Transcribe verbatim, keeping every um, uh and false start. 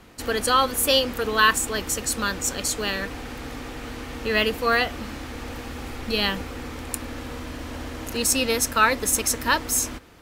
But it's all the same for the last like six months, I swear. You ready for it? Yeah. Do you see this card, the Six of Cups?